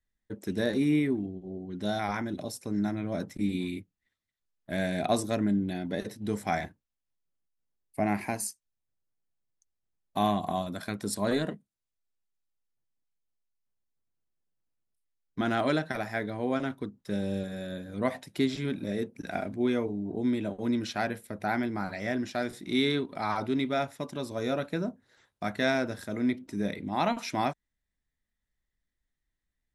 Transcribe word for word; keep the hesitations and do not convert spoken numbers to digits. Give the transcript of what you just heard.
ابتدائي، وده عامل اصلا ان انا دلوقتي آه، اصغر من بقية الدفعة يعني. فانا حاسس. اه اه دخلت صغير. ما انا هقول لك على حاجة. هو انا كنت آه، رحت كيجي، لقيت ابويا وامي لقوني مش عارف اتعامل مع العيال، مش عارف ايه، قعدوني بقى فترة صغيرة كده. بعد كده دخلوني ابتدائي، ما اعرفش ما